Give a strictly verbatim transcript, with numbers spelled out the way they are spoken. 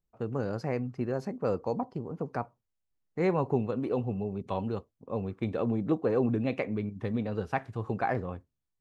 Tớ mở ra xem thì ra sách vở có bắt thì vẫn không cặp, thế mà cùng vẫn bị ông Hùng ông ấy tóm được, ông ấy kinh, ông ấy lúc ấy ông đứng ngay cạnh mình thấy mình đang rửa sách thì thôi không cãi được rồi.